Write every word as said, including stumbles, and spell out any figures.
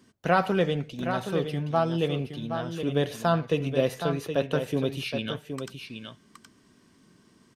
Prato Leventina, Prato sorti in Val Leventina, sul versante di destra rispetto al fiume Ticino.